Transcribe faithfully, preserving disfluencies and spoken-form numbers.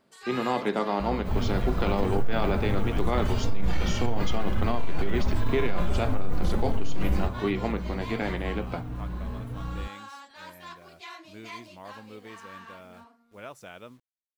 Linnunaabri taga on hommikuse kukelaulu peale teinud mitu kaebust ning Dessau on saanud ka naabrite juristilt kirja, kus ähvardatakse kohtusse minna, kui hommikune kiremine ei lõpe. Movies, Marvel movies, and uh, what else, Adam?